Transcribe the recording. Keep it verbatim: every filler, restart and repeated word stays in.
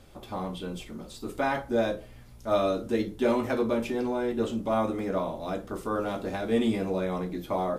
Tom's Instruments. The fact that uh, they don't have a bunch of inlay doesn't bother me at all. I'd prefer not to have any inlay on a guitar.